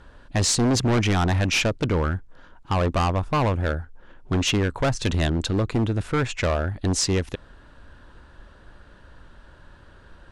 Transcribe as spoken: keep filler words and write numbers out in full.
As soon as Morgiana had shut the door, Ali Baba followed her, when she requested him to look into the first jar and see if there